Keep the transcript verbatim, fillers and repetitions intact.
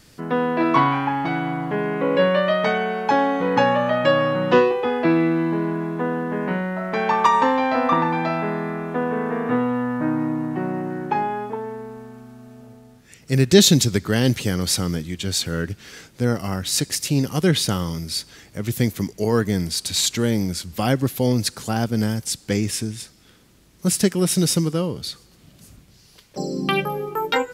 In addition to the grand piano sound that you just heard, there are sixteen other sounds, everything from organs to strings, vibraphones, clavinets, basses. Let's take a listen to some of those.